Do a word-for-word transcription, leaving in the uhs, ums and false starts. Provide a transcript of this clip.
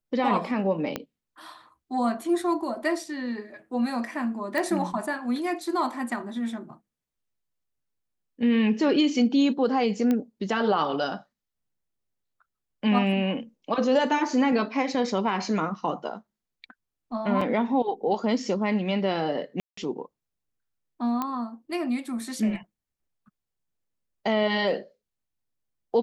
不知道你看过没？我听说过，但是我没有看过，但是我好嗯像我应该知道他讲的是什么。嗯，就异形第一部它已经比较老了，哇，嗯，我觉得当时那个拍摄手法是蛮好的，嗯，哦然后我很喜欢里面的女主，哦，那个女主是谁呀？嗯，呃，